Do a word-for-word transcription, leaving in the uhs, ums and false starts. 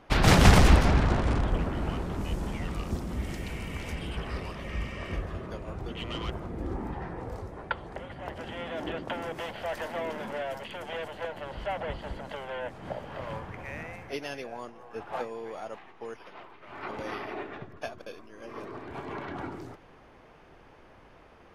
eight ninety-one is so out of proportion the way you have it in your engine.